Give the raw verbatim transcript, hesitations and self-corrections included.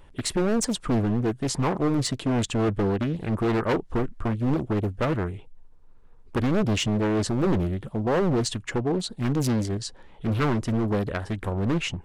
Experience has proven that this not only secures durability and greater output per unit weight of battery, but in addition there is eliminated a long list of troubles and diseases inherent in the lead-acid combination.